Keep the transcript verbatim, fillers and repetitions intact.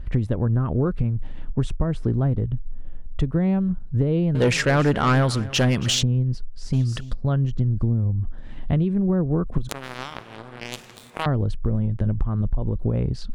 factories that were not working were sparsely lighted. To Graham, they and their shrouded aisles of giant machines seemed plunged in gloom, and even where work was far less brilliant than upon the public ways.